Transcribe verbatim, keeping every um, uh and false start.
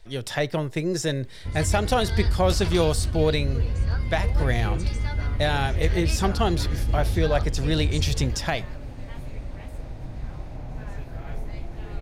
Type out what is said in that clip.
your take on things, and, and sometimes because of your sporting background, uh, it, it, sometimes I feel like it's a really interesting take.